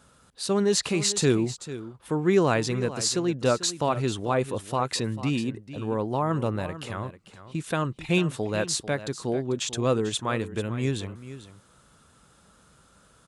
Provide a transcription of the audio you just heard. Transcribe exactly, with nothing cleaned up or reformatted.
So in this case too, for realizing that the silly ducks thought his wife a fox indeed and were alarmed on that account, he found painful that spectacle which to others might have been amusing.